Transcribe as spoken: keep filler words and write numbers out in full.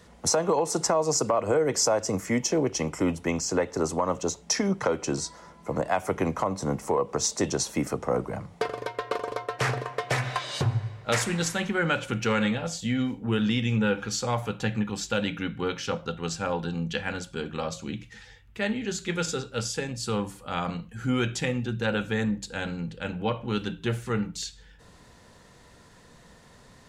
Masango also tells us about her exciting future, which includes being selected as one of just two coaches from the African continent for a prestigious FIFA program. Uh, Sweetness, thank you very much for joining us. You were leading the COSAFA Technical Study Group workshop that was held in Johannesburg last week. Can you just give us a, a sense of um, who attended that event and, and what were the different